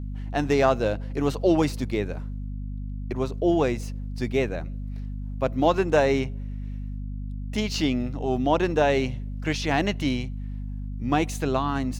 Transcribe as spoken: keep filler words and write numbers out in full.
and the other. It was always together. It was always together. But modern day teaching or modern day Christianity makes the lines